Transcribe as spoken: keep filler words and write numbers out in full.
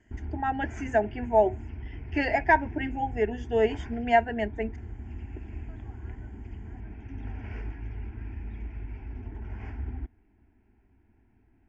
tomar uma decisão que envolve, que acaba por envolver os dois, nomeadamente tem que